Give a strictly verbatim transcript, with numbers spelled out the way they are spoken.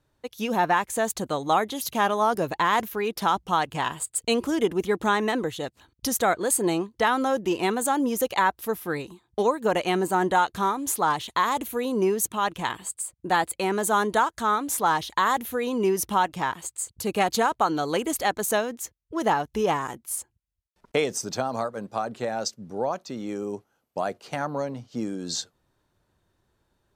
You have access to the largest catalog of ad-free top podcasts included with your Prime membership. To start listening, download the Amazon Music app for free or go to amazon.com slash ad-free news podcasts. That's amazon.com slash ad-free news podcasts to catch up on the latest episodes without the ads. Hey, it's the Thom Hartmann Podcast brought to you by Cameron Hughes.